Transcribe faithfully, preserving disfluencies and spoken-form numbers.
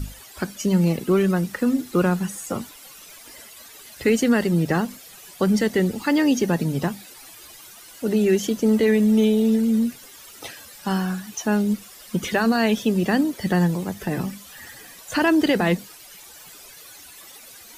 박진영의 놀 만큼 놀아봤어. 되지 말입니다. 언제든 환영이지 말입니다. 우리 유시진 대위님. 아, 참 이 드라마의 힘이란 대단한 것 같아요. 사람들의 말